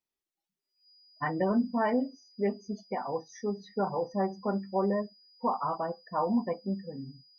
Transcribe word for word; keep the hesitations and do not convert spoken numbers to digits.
Anderenfalls wird sich der Ausschuss für Haushaltskontrolle vor Arbeit kaum retten können.